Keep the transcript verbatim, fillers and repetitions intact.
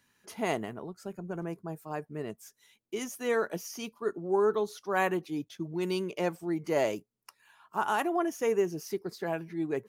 ten, and it looks like I'm going to make my five minutes. Is there a secret Wordle strategy to winning every day? I, I don't want to say there's a secret strategy like